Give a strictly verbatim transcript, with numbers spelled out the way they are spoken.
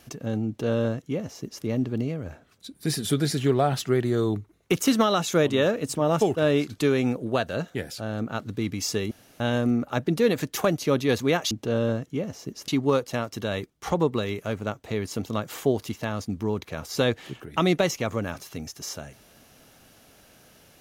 And uh, yes, it's the end of an era. So this is, so this is your last radio... It is my last radio. It's my last day doing weather yes. um, at the B B C. Um, I've been doing it for twenty-odd years. We actually, uh, yes, it's actually worked out today, probably over that period, something like forty thousand broadcasts. So, I mean, basically I've run out of things to say.